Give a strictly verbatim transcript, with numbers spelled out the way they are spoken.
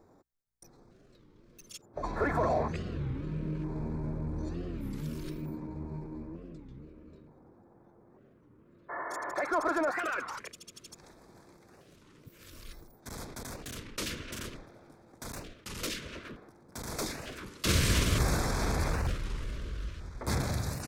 Free for all. Take no prisoners, comrades!